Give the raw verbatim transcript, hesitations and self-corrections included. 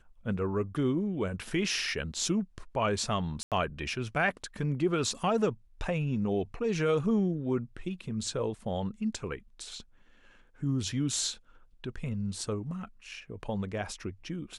and a ragout and fish and soup by some side dishes backed can give us either pain or pleasure. Who would pique himself on intellects whose use depends so much upon the gastric juice?